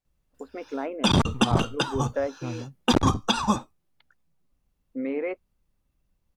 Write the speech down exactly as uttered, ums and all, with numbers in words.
उसमें एक लाइन है हाँ जो बोलता है हाँ कि हाँ मेरे